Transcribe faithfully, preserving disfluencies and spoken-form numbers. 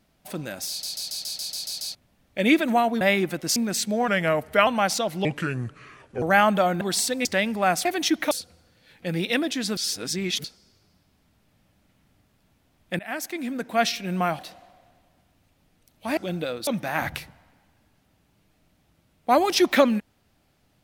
in this. And even while we wave at the sing this morning, I found myself looking around our we're singing stained glass. Haven't you come? And the images of Aziz, and asking him the question in my heart, why windows come back? Why won't you come?